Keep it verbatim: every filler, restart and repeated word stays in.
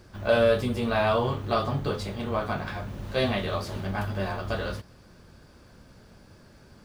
เออจริงๆแล้วเราต้องตรวจเช็คให้เรียบร้อยก่อนนะครับก็ยังไงเดี๋ยวเราส่งแม่บ้านเข้าไปแล้วแล้วก็เดี๋ยว